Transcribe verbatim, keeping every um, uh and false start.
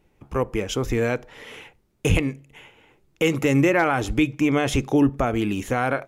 propia sociedad en entender a las víctimas y culpabilizar